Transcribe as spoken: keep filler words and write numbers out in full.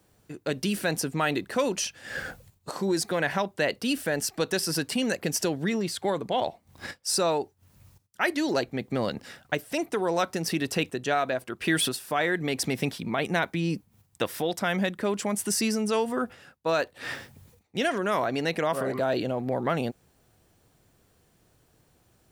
a defensive-minded coach who is going to help that defense, but this is a team that can still really score the ball. So I do like McMillan. I think the reluctancy to take the job after Pierce was fired makes me think he might not be the full-time head coach once the season's over, but you never know. I mean, they could offer right. the guy, you know, more money.